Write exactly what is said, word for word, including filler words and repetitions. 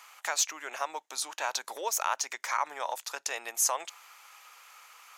Studio in Hamburg besucht. Er hatte großartige Cameo-Auftritte in den Songs